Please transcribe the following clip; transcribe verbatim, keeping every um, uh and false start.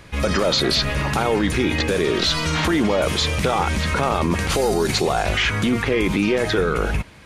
addresses. I'll repeat, that is freewebs.com forward slash UKDXer.